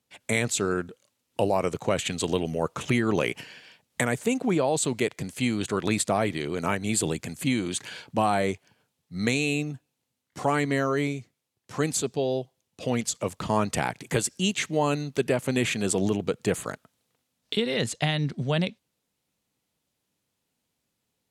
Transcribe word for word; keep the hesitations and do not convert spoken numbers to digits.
answered a lot of the questions a little more clearly. And I think we also get confused, or at least I do, and I'm easily confused, by main, primary, principal points of contact, because each one, the definition is a little bit different. It is. And when it